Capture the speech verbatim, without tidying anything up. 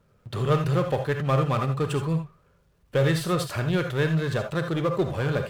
ଧୁରନ୍ଧର ପକେଟ ମାରୁ ମାନଙ୍କ ଯୋଗୁଁ ପ୍ୟାରିସର ସ୍ଥାନୀୟ ଟ୍ରେନରେ ଯାତ୍ରା କରିବାକୁ ଭୟ ଲାଗେ।